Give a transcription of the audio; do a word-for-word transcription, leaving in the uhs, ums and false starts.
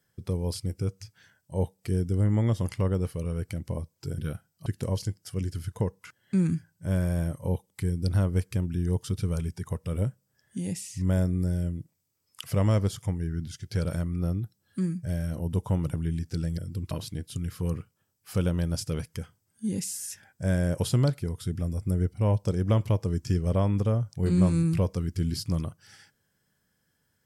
av avsnittet. Och det var ju många som klagade förra veckan på att jag tyckte avsnittet var lite för kort. Mm. Eh, och den här veckan blir ju också tyvärr lite kortare. Yes. Men eh, framöver så kommer vi diskutera ämnen. Mm. Eh, och då kommer det bli lite längre de avsnitt. Så ni får följa med nästa vecka. Yes. Eh, och så märker jag också ibland att när vi pratar, ibland pratar vi till varandra och ibland mm. pratar vi till lyssnarna.